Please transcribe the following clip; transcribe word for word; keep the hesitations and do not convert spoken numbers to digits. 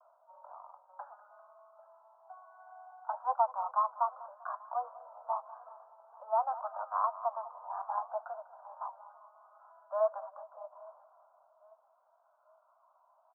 お仕事を頑張ってかっこいい君も嫌なことがあった時に甘えてくる君もデートの時